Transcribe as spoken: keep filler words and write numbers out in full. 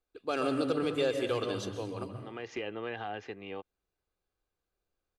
Bueno, no, no te permitía decir orden, supongo, ¿no? No me decía, no me dejaba decir ni orden.